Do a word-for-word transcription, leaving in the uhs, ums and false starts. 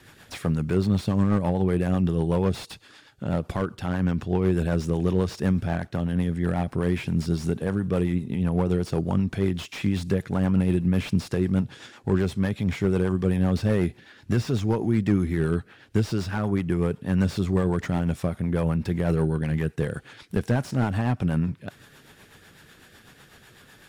from the business owner all the way down to the lowest uh, part-time employee that has the littlest impact on any of your operations, is that everybody, you know, whether it's a one-page cheese deck laminated mission statement or just making sure that everybody knows, hey, this is what we do here, this is how we do it, and this is where we're trying to fucking go, and together we're going to get there. If that's not happening...